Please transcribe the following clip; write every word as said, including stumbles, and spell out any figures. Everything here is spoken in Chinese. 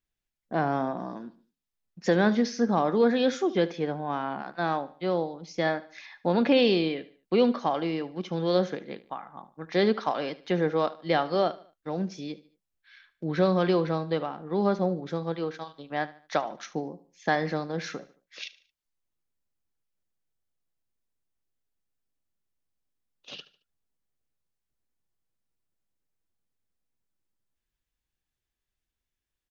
嗯、怎么样去思考？如果是一个数学题的话，那我们就先，我们可以不用考虑无穷多的水这一块儿哈，我们直接去考虑，就是说两个容积，五升和六升，对吧？如何从五升和六升里面找出三升的水？